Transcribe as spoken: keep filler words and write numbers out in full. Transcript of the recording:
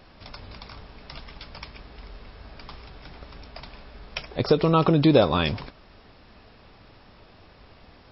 Except I'm not going to do that line.